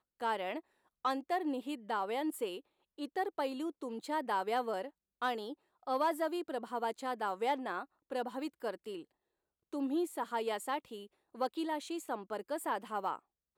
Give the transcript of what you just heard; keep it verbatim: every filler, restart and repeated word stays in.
कारण अंतर्निहित दाव्यांचे इतर पैलू तुमच्या दाव्यावर आणि अवाजवी प्रभावाच्या दाव्यांना प्रभावित करतील, तुम्ही सहाय्यासाठी वकिलाशी संपर्क साधावा.